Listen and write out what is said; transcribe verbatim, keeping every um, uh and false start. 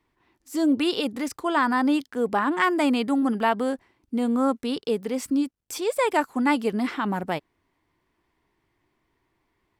जों बे एड्रेसखौ लानानै गोबां आन्दायनाय दंमोनब्लाबो, नोङो बे एड्रेसनि थि जायगाखौ नागिरनो हामारबाय।